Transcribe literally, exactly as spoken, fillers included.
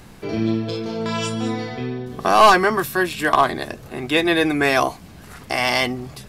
Well, I remember first drawing it and getting it in the mail, and